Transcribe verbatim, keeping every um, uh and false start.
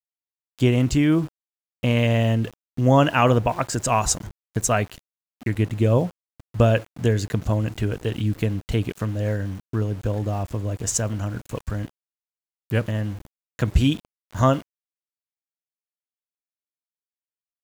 get into, and one out of the box, it's awesome. It's like you're good to go, but there's a component to it that you can take it from there and really build off of like a seven hundred footprint. Yep. And compete, hunt,